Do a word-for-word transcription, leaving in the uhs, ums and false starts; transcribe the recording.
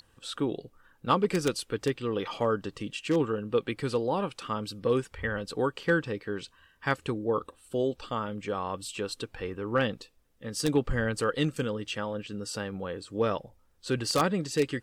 of school. Not because it's particularly hard to teach children, but because a lot of times both parents or caretakers have to work full-time jobs just to pay the rent. And single parents are infinitely challenged in the same way as well. So deciding to take your